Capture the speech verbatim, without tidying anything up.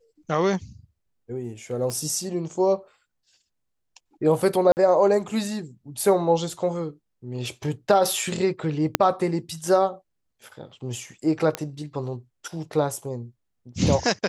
Ah ouais? Et oui, je suis allé en Sicile une fois. Et en fait, on avait un all inclusive où tu sais, on mangeait ce qu'on veut. Mais je peux t'assurer que les pâtes et les pizzas, frère, je me suis éclaté de bile pendant toute la semaine.